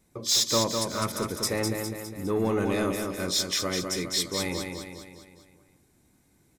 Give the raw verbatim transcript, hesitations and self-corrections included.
stopped after the tenth, no one on earth has tried to explain.